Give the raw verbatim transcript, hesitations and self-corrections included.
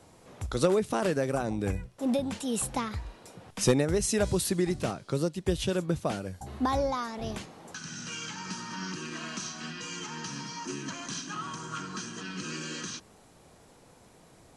Cosa vuoi fare da grande? Il dentista. Se ne avessi la possibilità, cosa ti piacerebbe fare? Ballare.